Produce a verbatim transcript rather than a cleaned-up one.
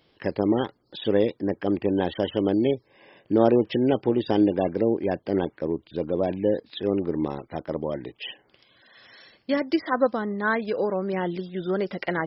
ከተማ ስሬ፣ ነቀምቴና ሻሸመኔ ነዋሪዎችና ፖሊስ አነጋግረው ያጠናቀሩት ዘገባ አለ። ጽዮን ግርማ ታቀርበዋለች። የአዲስ አበባና የኦሮሚያ ልዩ ዞን የተቀናጀ